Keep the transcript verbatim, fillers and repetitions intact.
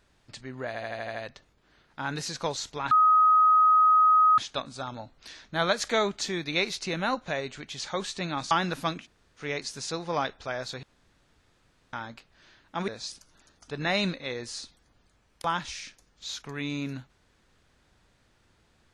to be red. And this is called splash.xaml. Now let's go to the H T M L page, which is hosting our find the function creates the Silverlight player. So tag, and with this, the name is splash screen